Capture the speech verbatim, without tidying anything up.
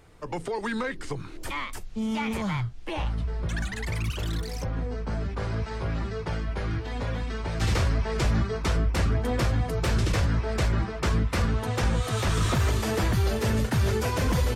Before we make them. Ah, son of a bitch.